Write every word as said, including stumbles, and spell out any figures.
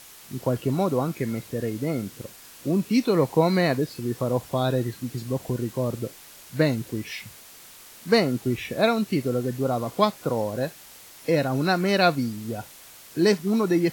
in qualche modo anche metterei dentro. Un titolo come, adesso vi farò fare, ti, ti sblocco un ricordo, Vanquish. Vanquish era un titolo che durava quattro ore, era una meraviglia. Le, uno degli